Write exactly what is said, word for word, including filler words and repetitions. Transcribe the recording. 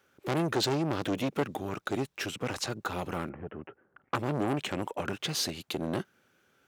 پنٕنۍ غذٲیی محدوٗدی پٮ۪ٹھ غور کٔرتھ چھُس بہٕ رژھاہ گابران ہیوٚتمُت اما میون کھٮ۪نُک آرڈر چھا صحیح کِنہٕ نہ۔